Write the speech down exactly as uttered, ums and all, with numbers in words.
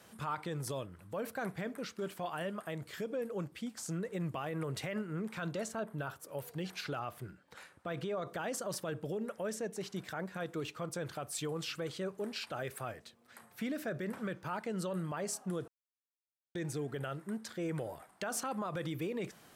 Parkinson. Wolfgang Pempe spürt vor allem ein Kribbeln und Pieksen in Beinen und Händen, kann deshalb nachts oft nicht schlafen. Bei Georg Geis aus Waldbrunn äußert sich die Krankheit durch Konzentrationsschwäche und Steifheit. Viele verbinden mit Parkinson meist nur den sogenannten Tremor. Das haben aber die wenigsten.